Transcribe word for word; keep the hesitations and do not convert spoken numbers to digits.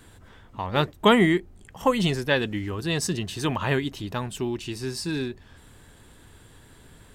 好，那关于后疫情时代的旅游这件事情，其实我们还有一题，当初其实是